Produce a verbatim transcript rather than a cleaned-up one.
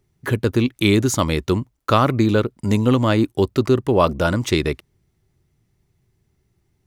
ഘട്ടത്തിൽ ഏത് സമയത്തും കാർ ഡീലർ നിങ്ങളുമായി ഒത്തുതീർപ്പ് വാഗ്ദാനം ചെയ്തേക്കാം.